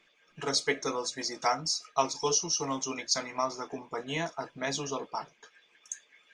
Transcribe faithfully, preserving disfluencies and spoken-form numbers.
Respecte dels visitants, els gossos són els únics animals de companyia admesos al parc.